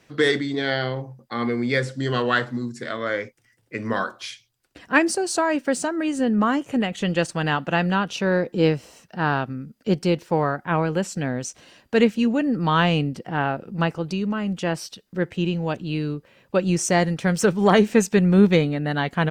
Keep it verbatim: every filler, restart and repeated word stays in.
baby now. Um, and yes, me and my wife moved to L A in March. I'm so sorry. For some reason, my connection just went out, but I'm not sure if um, it did for our listeners. But if you wouldn't mind, uh, Michael, do you mind just repeating what you what you said in terms of life has been moving? And then I kind of